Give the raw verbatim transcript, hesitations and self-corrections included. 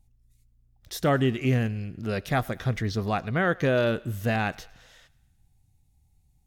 started in the Catholic countries of Latin America that